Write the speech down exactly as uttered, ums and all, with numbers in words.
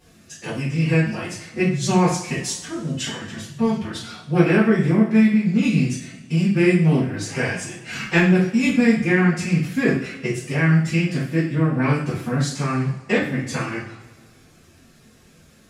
L E D headlights, exhaust kits, turbochargers, bumpers, whatever your baby needs, eBay Motors has it. And with eBay Guaranteed Fit, it's guaranteed to fit your ride the first time, every time,